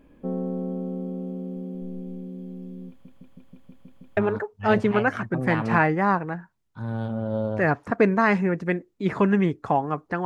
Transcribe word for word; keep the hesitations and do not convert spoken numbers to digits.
แต่มันก็เอาจริงมันก็ขัดเป็นแฟรนไชส์ยากนะเออแต่แบบถ้าเป็นได้คือมันจะเป็นอีโคโนมิกของแบบจัง